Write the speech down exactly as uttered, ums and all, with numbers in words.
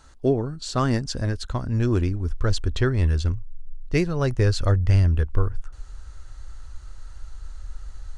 or science and its continuity with Presbyterianism, data like this are damned at birth.